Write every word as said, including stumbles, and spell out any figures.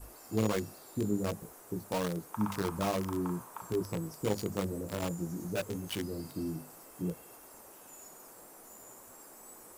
what am I giving up as far as future value based on the skill sets I'm going to have? Is, is that industry going to, you know,